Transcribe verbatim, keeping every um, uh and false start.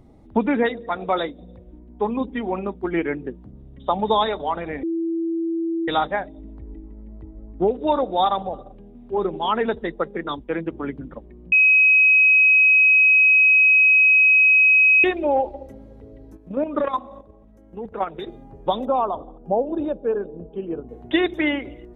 புதுகை பண்பலை தொண்ணூத்தி ஒன்னு புள்ளி ரெண்டு சமுதாய வானொலியாக ஒவ்வொரு வாரமும் ஒரு மாநிலத்தை பற்றி நாம் தெரிந்து கொள்கின்றோம். கிமு மூன்றாம் நூற்றாண்டில் வங்காளம் மௌரிய பேரின் கீழ் இருந்தது. கிபி